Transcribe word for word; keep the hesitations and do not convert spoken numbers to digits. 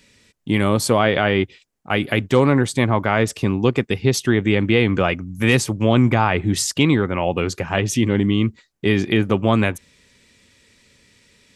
You know, so I, I, I, I don't understand how guys can look at the history of the N B A and be like, this one guy who's skinnier than all those guys, you know what I mean, is is the one that's